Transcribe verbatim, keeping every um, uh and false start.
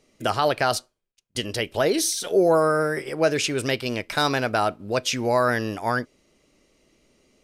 the Holocaust didn't take place, or whether she was making a comment about what you are and aren't